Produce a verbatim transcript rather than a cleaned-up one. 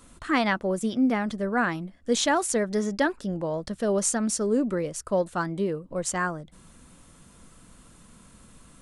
Pineapple was eaten down to the rind. The shell served as a dunking bowl to fill with some salubrious cold fondue or salad.